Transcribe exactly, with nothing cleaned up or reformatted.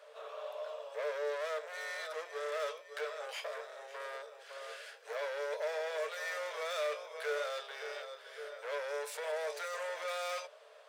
فاطر